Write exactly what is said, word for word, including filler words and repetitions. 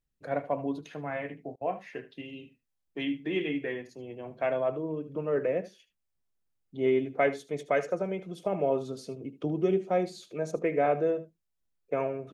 cara famoso que chama Érico Rocha, que veio dele a ideia, assim, ele é um cara lá do, do Nordeste, e aí ele faz os principais casamentos dos famosos, assim, e tudo ele faz nessa pegada, que é um